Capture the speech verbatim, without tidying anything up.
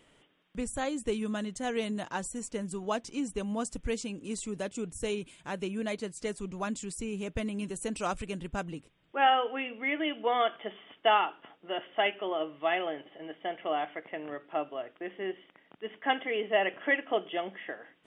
Besides the humanitarian assistance, what is the most pressing issue that you would say uh, the United States would want to see happening in the Central African Republic? Well, we really want to stop the cycle of violence in the Central African Republic. This is this country is at a critical juncture.